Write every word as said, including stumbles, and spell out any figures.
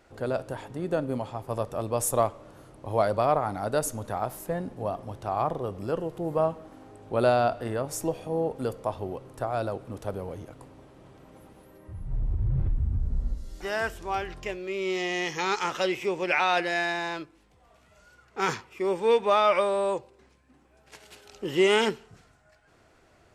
وكلاء تحديدا بمحافظة البصرة، وهو عبارة عن عدس متعفن ومتعرض للرطوبة ولا يصلح للطهو. تعالوا نتابع وإياكم. عدس مال الكمية، ها خلي يشوفوا العالم، اه شوفوا باعوا زين.